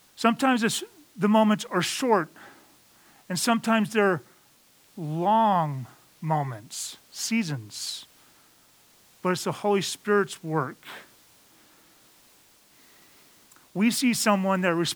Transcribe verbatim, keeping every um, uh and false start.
Sometimes it's, the moments are short, and sometimes they're long moments, seasons. But it's the Holy Spirit's work. We see someone that responds